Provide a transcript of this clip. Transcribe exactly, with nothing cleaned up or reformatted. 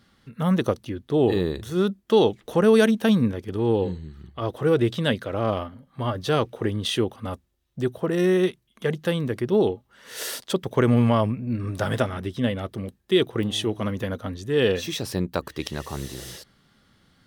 なんでかっていうと、ええ、ずっとこれをやりたいんだけど、うん、あこれはできないからまあじゃあこれにしようかな。でこれやりたいんだけどちょっとこれもまあ、うん、ダメだなできないなと思ってこれにしようかなみたいな感じで取捨選択的な感じなんです。